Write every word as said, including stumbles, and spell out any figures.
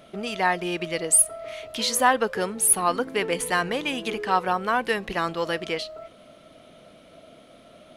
ilerleyebiliriz. Kişisel bakım, sağlık ve beslenme ile ilgili kavramlar da ön planda olabilir.